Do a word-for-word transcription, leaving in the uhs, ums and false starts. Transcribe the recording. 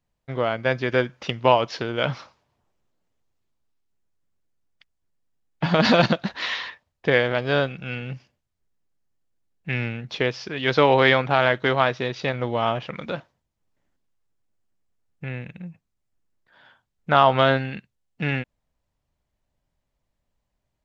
餐馆，但觉得挺不好吃的。对，反正嗯嗯，确实，有时候我会用它来规划一些线路啊什么的。嗯，那我们嗯